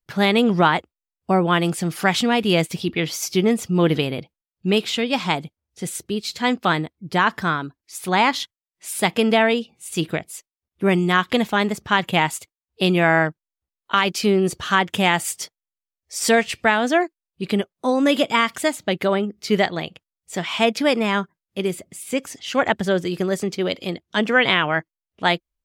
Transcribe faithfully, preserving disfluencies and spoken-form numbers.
planning rut, or wanting some fresh new ideas to keep your students motivated, make sure you head to speechtimefun.com slash secondary secrets. You are not going to find this podcast in your iTunes podcast search browser. You can only get access by going to that link. So head to it now. It is six short episodes that you can listen to it in under an hour, like